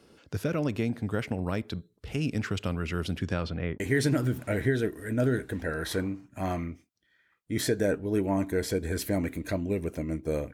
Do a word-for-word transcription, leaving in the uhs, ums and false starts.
The Fed only gained congressional right to pay interest on reserves in two thousand eight. Here's another uh, here's a, another comparison. Um, you said that Willy Wonka said his family can come live with him at the